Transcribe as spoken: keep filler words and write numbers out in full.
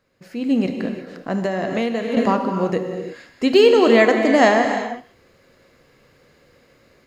Feeling இருக்குது அந்த மேலே இருந்து பார்க்கும்போது. திடீர்னு ஒரு இடத்துல